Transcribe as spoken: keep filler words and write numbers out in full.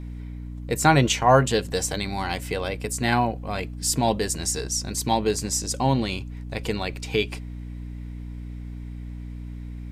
it's not in charge of this anymore. I feel like it's now like small businesses and small businesses only that can like take